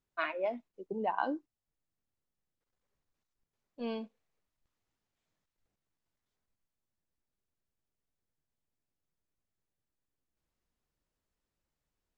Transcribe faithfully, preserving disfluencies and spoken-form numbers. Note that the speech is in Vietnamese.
ngoài á thì cũng đỡ. Ừ.